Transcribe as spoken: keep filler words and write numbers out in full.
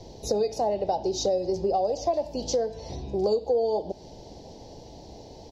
So excited about these shows is we always try to feature local